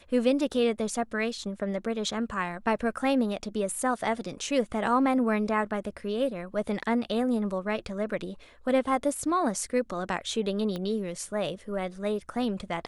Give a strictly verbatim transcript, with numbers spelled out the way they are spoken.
who vindicated their separation from the British Empire by proclaiming it to be a self-evident truth that all men were endowed by the Creator with an unalienable right to liberty, would have had the smallest scruple about shooting any Negro slave who had laid claim to that